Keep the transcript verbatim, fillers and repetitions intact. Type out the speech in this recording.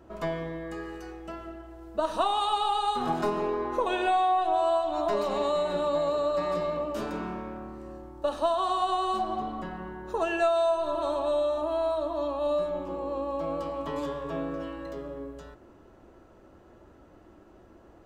Behold, oh Lord, behold, oh Lord.